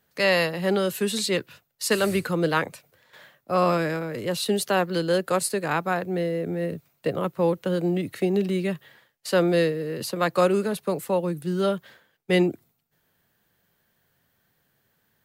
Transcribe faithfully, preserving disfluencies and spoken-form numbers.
skal have noget fødselshjælp, selvom vi er kommet langt. Og jeg synes, der er blevet lavet et godt stykke arbejde med, med den rapport, der hedder Den Nye Kvindeliga, som, øh, som var et godt udgangspunkt for at rykke videre. Men